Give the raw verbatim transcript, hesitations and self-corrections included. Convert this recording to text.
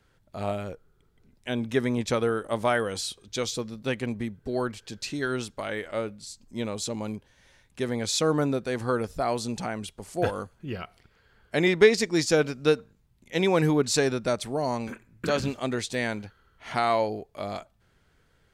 uh, and giving each other a virus just so that they can be bored to tears by, a, you know, someone giving a sermon that they've heard a thousand times before. Yeah. And he basically said that anyone who would say that that's wrong doesn't understand how uh,